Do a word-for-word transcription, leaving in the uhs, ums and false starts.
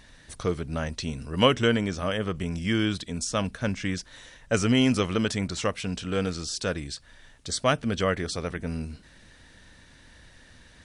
of COVID nineteen. Remote learning is, however, being used in some countries as a means of limiting disruption to learners' studies. Despite the majority of South African